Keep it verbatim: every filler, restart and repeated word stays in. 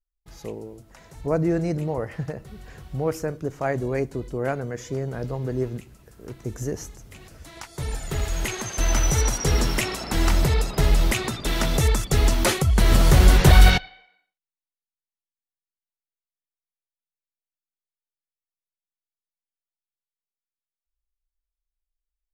So what do you need more? More simplified way to, to run a machine? I don't believe it exists.